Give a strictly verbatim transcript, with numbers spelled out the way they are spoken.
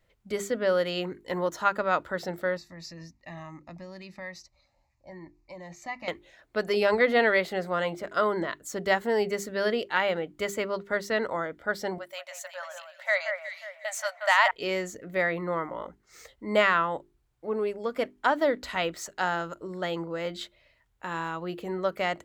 disability, and we'll talk about person first versus um, ability first in in a second, but the younger generation is wanting to own that. So definitely disability. I am a disabled person or a person with a disability, period. And so that is very normal. Now, when we look at other types of language, uh, we can look at